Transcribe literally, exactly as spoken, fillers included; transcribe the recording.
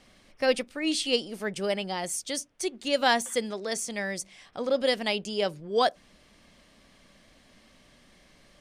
Coach, appreciate you for joining us, just to give us and the listeners a little bit of an idea of what